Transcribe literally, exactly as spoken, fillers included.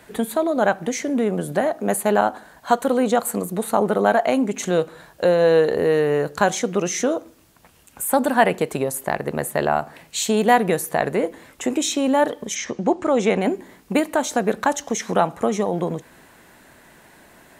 Bütünsel olarak düşündüğümüzde mesela hatırlayacaksınız bu saldırılara en güçlü e, e, karşı duruşu Sadr hareketi gösterdi mesela. Şiiler gösterdi. Çünkü Şiiler şu, bu projenin bir taşla birkaç kuş vuran proje olduğunu